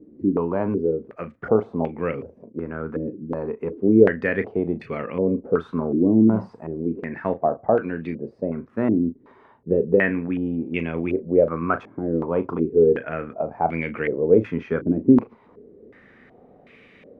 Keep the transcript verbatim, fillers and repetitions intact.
through the lens of, of personal growth. You know, that, that if we are dedicated to our own personal wellness and we can help our partner do the same thing, that then we, you know, we, we have a much higher likelihood of, of having a great relationship. And I think